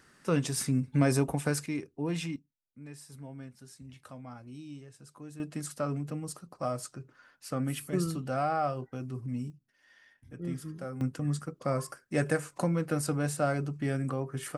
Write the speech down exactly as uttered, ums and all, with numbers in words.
Bastante, assim, mas eu confesso que hoje, nesses momentos, assim, de calmaria, essas coisas, eu tenho escutado muita música clássica, somente para Sim. estudar ou para dormir, eu tenho Uhum. escutado muita música clássica. E até comentando sobre essa área do piano, igual que eu te